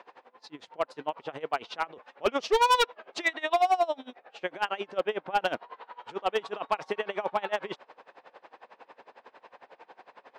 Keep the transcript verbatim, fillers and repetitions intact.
Se o Sport Sinop já rebaixado. Olha o chute de longe. Chegaram aí também para, juntamente na parceria legal com a Eleves.